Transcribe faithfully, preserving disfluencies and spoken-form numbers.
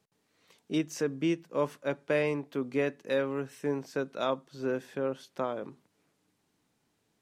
It's a bit of a pain to get everything set up the first time.